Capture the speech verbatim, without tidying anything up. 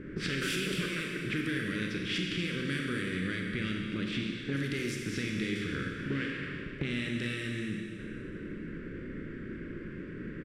So she can't, Drew Barrymore, that's it. She can't remember anything, right? Beyond, like, she, every day is the same day for her. Right. And then